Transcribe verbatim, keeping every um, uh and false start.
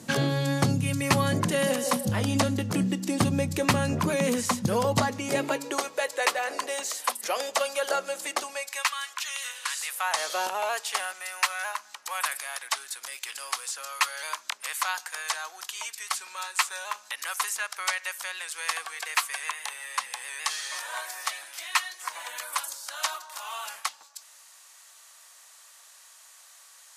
Mm, give me one test. I know they do the things that make a man crazy. Nobody ever do it better than this. Drunk on your love and fit to make a man chase. And if I ever hurt you, I mean well, what I gotta do to make you know it's so real. If I could, I would keep you to myself. Enough to separate the feelings where we they feel. Nothing can tear us apart.